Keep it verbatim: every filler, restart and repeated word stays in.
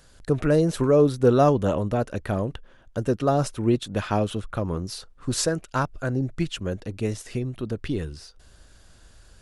Complaints rose the louder on that account, and at last reached the House of Commons, who sent up an impeachment against him to the Peers.